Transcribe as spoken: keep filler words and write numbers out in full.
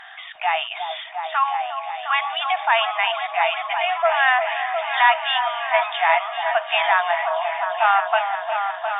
guys. So, when we define nice guys, ito yung mga laging nandyan pag kailangan mo. Uh, pag